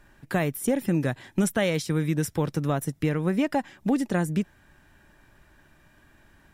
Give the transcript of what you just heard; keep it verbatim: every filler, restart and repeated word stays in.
Кайтсерфинга, настоящего вида спорта двадцать первого века, будет разбит